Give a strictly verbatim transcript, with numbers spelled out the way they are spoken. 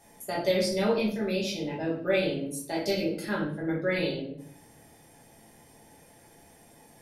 that there's no information about brains that didn't come from a brain.